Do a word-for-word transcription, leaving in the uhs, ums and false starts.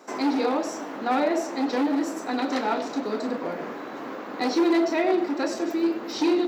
N G Os, lawyers, and journalists are not allowed to go to the border. A humanitarian catastrophe shielded